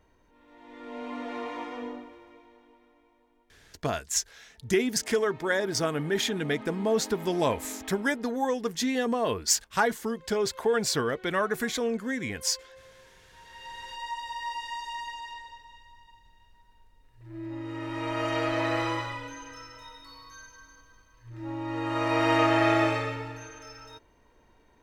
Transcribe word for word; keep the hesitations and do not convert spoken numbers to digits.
Buds. Dave's Killer Bread is on a mission to make the most of the loaf, to rid the world of G M Os, high fructose corn syrup, and artificial ingredients.